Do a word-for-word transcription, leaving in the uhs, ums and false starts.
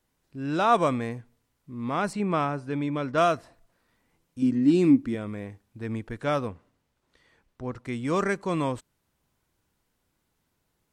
Lávame más y más de mi maldad, y límpiame de mi pecado, porque yo reconozco